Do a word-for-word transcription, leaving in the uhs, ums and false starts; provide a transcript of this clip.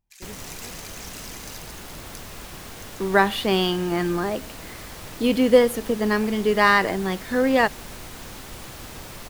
Rushing and like, you do this, okay, then I'm gonna do that, and like, hurry up.